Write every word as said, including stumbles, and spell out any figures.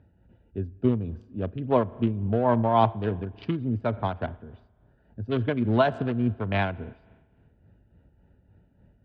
is booming. You know, people are being more and more often, they're, they're choosing subcontractors. And so there's going to be less of a need for managers.